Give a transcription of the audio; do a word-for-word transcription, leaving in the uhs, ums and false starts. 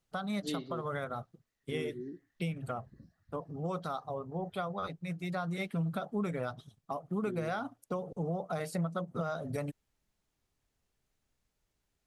था नहीं है जी जी। छप्पर वगैरह, हम्म ये हम्म। टीन का। तो वो था, और वो क्या हुआ, इतनी तेज आंधी है कि उनका उड़ गया। और उड़ हम्म। गया तो वो ऐसे मतलब अ,